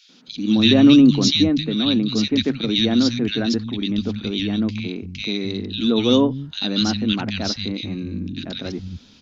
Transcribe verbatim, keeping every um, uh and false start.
y moldean un inconsciente, ¿no? El inconsciente freudiano es el gran descubrimiento freudiano que, que logró además enmarcarse en la tradición